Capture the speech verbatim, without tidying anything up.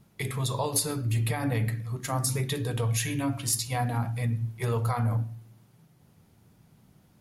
It was also Bucanic who translated the Doctrina Christiana in Ilocano.